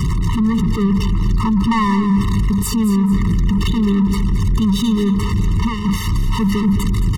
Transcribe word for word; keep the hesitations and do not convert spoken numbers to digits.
Cymredig, parhau, y tîm, y pryd, i hyd, peth, hefyd.